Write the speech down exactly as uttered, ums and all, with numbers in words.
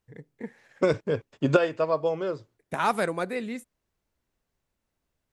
E daí, tava bom mesmo? Tava, era uma delícia.